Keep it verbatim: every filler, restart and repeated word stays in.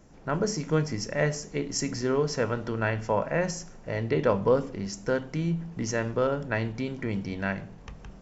Number sequence is S eight six zero seven two nine four S and date of birth is thirty December nineteen twenty nine.